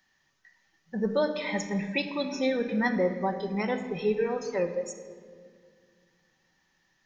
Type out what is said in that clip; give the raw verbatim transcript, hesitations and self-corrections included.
The book has been frequently recommended by cognitive behavioral therapists.